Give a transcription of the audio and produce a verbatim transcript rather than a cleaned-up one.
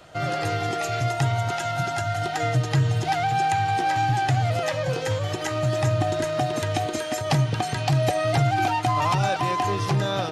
Hare Krishna,